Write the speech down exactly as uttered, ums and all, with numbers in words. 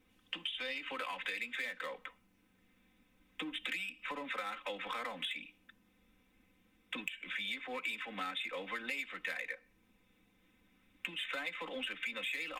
Toets twee voor de afdeling verkoop. Toets drie voor een vraag over garantie. Toets vier voor informatie over levertijden. Toets vijf voor onze financiële